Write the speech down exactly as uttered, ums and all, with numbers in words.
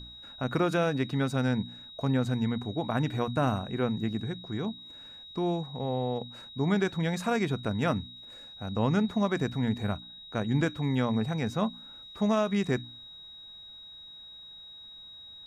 아, 그러자 이제 김 여사는 권 여사님을 보고 많이 배웠다 이런 얘기도 했고요. 또 어, 노무현 대통령이 살아계셨다면 아, 너는 통합의 대통령이 되라. 그러니까 윤 대통령을 향해서 통합이 대